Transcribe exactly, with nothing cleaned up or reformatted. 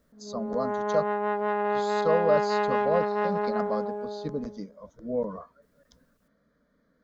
someone to talk so as to avoid thinking about the possibility of war.